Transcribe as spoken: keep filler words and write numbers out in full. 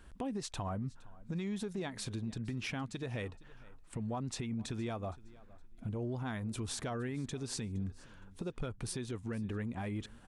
By this time, the news of the accident had been shouted ahead from one team to the other, and all hands were scurrying to the scene for the purposes of rendering aid